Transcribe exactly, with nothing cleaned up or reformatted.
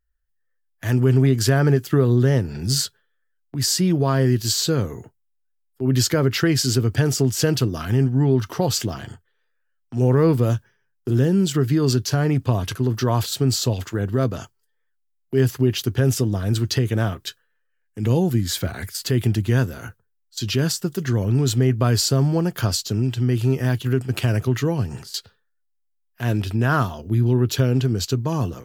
And when we examine it through a lens, we see why it is so, for we discover traces of a penciled center line and ruled cross line. Moreover, the lens reveals a tiny particle of Draughtsman's soft red rubber, with which the pencil lines were taken out, and all these facts, taken together, suggest that the drawing was made by someone accustomed to making accurate mechanical drawings. And now we will return to Mister Barlow.